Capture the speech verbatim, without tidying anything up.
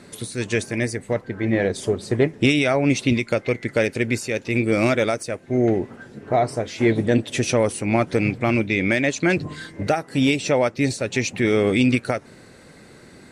să gestioneze foarte bine resursele. Ei au niște indicatori pe care trebuie să-i atingă în relația cu casa și evident ce și-au asumat în planul de management. Dacă ei și-au atins acești indicatori